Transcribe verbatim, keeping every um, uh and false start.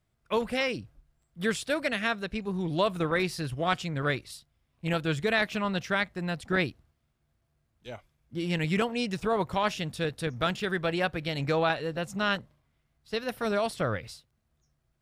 okay, you're still going to have the people who love the races watching the race. You know, if there's good action on the track, then that's great. Yeah. You, you know, you don't need to throw a caution to, to bunch everybody up again and go out. That's not, save that for the All-Star race.